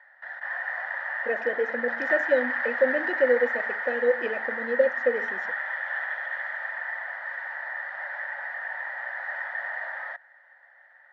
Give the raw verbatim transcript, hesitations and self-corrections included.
Tras la desamortización, el convento quedó desafectado y la comunidad se deshizo.